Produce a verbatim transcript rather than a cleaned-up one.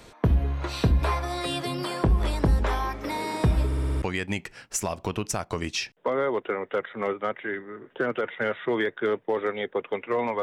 Povjednik Slavko Tucaković. Pa evo trenutačno, znači trenutačno još uvijek požar nije pod kontrolom.